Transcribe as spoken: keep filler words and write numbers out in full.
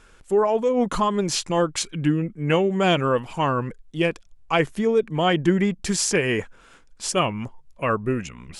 For although common snarks do no manner of harm, yet I feel it my duty to say some are boojums.